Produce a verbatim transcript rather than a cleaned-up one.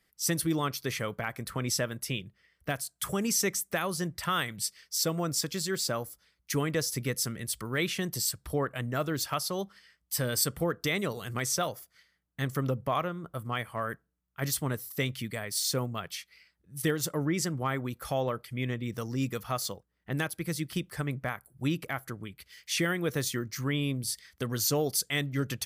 since we launched the show back in twenty seventeen. That's twenty-six thousand times someone such as yourself joined us to get some inspiration, to support another's hustle, to support Daniel and myself. And from the bottom of my heart, I just want to thank you guys so much. There's a reason why we call our community the League of Hustle. And that's because you keep coming back week after week, sharing with us your dreams, the results, and your determination